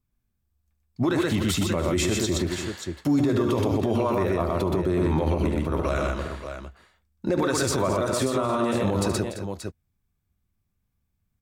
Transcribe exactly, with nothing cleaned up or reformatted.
Bude chtít případ vyšetřit, půjde do toho po hlavě a to by mohl být problém. Nebude se chovat racionálně, emoce